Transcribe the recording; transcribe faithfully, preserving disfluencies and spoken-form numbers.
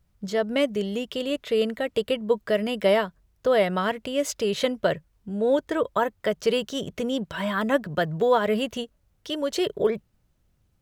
जब मैं दिल्ली के लिए ट्रेन का टिकट बुक करने गया तो M R T S station पर मूत्र और कचरे की इतनी भयानक बदबू आ रही थी कि मुझे उल